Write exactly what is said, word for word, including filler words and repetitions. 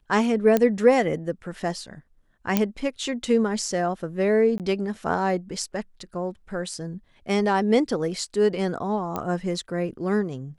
I had rather dreaded the professor. I had pictured to myself a very dignified, bespectacled person, and I mentally stood in awe of his great learning.